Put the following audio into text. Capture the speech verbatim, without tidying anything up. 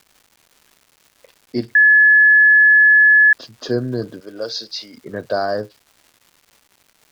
It determined the velocity in a dive.